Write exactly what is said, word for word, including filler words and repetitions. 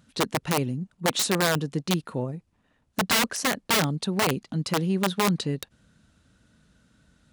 at the paling which surrounded the decoy, the dog sat down to wait until he was wanted.